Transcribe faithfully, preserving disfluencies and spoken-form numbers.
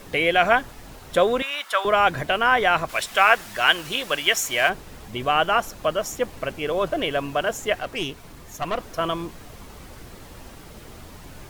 पटेलः चौरीचौराघटनायाः पश्चात् गान्धीवर्यस्य विवादास्पदस्य प्रतिरोधनिलम्बनस्य अपि समर्थनम्